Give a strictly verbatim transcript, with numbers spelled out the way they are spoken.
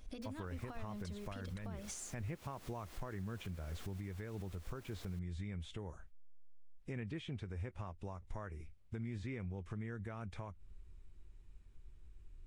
They did offer not a hip-hop-inspired menu, twice. And hip-hop block party merchandise will be available to purchase in the museum store. In addition to the hip-hop block party, the museum will premiere God Talk